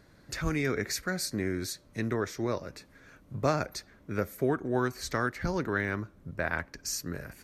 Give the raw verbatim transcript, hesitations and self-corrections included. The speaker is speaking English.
Antonio Express News endorsed Willett, but the Fort Worth Star-Telegram backed Smith.